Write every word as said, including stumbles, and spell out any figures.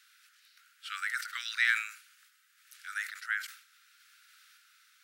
So they get the gold in, and they can transfer.